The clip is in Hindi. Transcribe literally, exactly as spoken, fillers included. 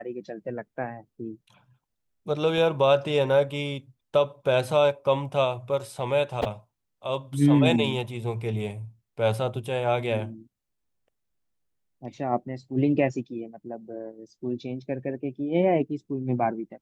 के चलते लगता है कि मतलब यार बात ये है ना कि तब पैसा कम था पर समय था। अब समय नहीं हम्म। है चीजों के लिए। पैसा तो चाहे आ गया है। हम्म। अच्छा, आपने स्कूलिंग कैसी की है? मतलब अ, स्कूल चेंज कर करके की है या एक ही स्कूल में बारहवीं तक?